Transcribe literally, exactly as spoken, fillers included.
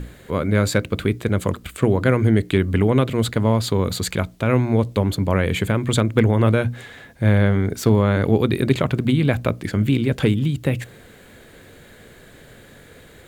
När jag har sett på Twitter när folk frågar om hur mycket belånade de ska vara så, så skrattar de åt de som bara är tjugofem procent belånade. Eh, så, och det, det är klart att det blir lätt att liksom vilja ta i lite extra.